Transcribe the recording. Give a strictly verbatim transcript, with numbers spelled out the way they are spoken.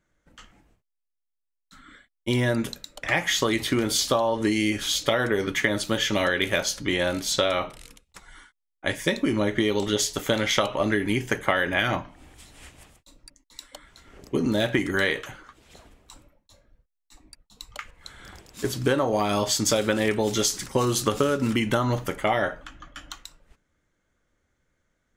And actually, to install the starter, the transmission already has to be in, so I think we might be able just to finish up underneath the car now. Wouldn't that be great? It's been a while since I've been able just to close the hood and be done with the car.